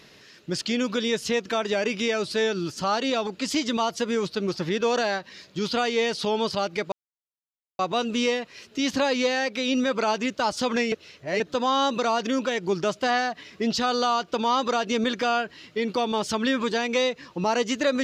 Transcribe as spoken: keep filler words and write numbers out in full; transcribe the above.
मिस्कीनों के लिए सेहत कार्ड जारी किया है, उससे सारी अब किसी जमात से भी उससे मुस्तफ़ीद हो रहा है। दूसरा ये है सोम और सात के पाबंद भी है। तीसरा यह है कि इनमें बरादरी तासब नहीं है, ये तमाम बरादरियों का एक गुलदस्ता है। इंशाअल्लाह तमाम बरादरियाँ मिलकर इनको हम असम्बली में पहुँचाएँगे। हमारे जितने